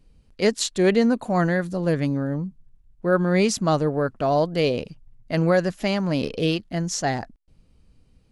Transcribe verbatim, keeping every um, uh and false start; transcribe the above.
It stood in the corner of the living room, where Marie's mother worked all day, and where the family ate and sat.